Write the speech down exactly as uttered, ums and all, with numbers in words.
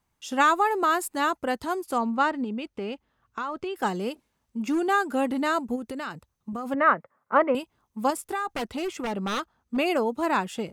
શ્રાવણ માસના પ્રથમ સોમવાર નિમિત્તે આવતીકાલે જૂનાગઢના ભૂતનાથ, ભવનાથ અને વસ્ત્રાપથેશ્વરમાં મેળો ભરાશે.